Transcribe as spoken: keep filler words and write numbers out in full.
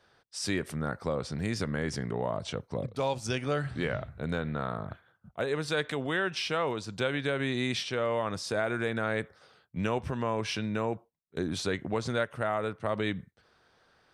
see it from that close, and he's amazing to watch up close. Dolph Ziggler? Yeah. And then uh, I, it was like a weird show. It was a W W E show on a Saturday night. No promotion. No, it was like, it wasn't that crowded. Probably